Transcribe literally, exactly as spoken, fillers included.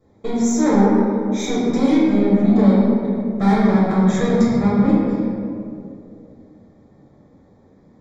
If so, should they be ridden by the untrained public?